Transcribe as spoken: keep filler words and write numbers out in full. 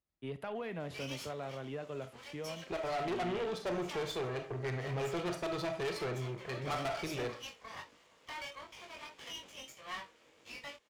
Y está bueno eso de mezclar la realidad con la ficción. Claro, a mí, a mí me gusta mucho eso, ¿eh? Porque en, en Malditos Bastardos hace eso, en, en Mata Hitler.